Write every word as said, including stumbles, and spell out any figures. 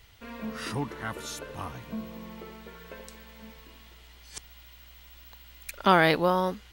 Should have spy. All right, well,